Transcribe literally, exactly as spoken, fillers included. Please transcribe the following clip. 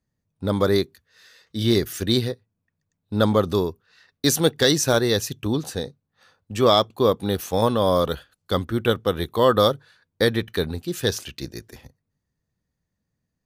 Number ایک، یہ free ہے۔ نمبر دو، اس میں کئی سارے ایسے ٹولز ہیں جو آپ کو اپنے فون اور کمپیوٹر پر ریکارڈ اور ایڈٹ کرنے کی فیسلٹی دیتے ہیں۔